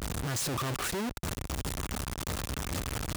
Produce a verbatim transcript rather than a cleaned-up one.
Master Rockfield.